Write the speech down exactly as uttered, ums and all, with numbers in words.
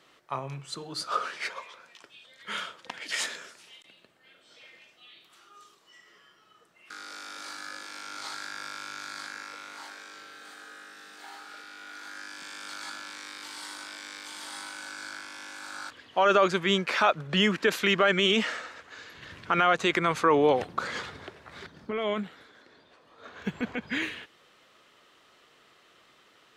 I'm so sorry, Charlotte. All the dogs are being kept beautifully by me, and now I've taken them for a walk. Malone.